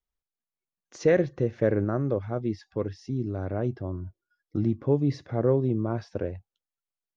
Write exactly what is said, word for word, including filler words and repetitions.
Certe Fernando havis por si la rajton: li povis paroli mastre.